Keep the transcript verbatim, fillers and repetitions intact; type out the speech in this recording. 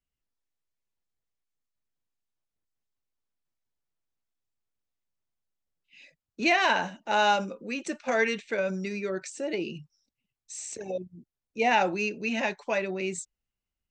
Yeah, um, we departed from New York City. So yeah, we we had quite a ways.